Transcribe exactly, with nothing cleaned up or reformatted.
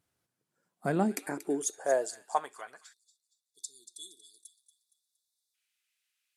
I like apples, pears and pomegranate.